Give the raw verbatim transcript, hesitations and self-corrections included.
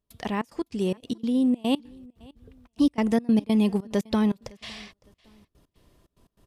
разход ли е или не и как да намеря неговата стойност.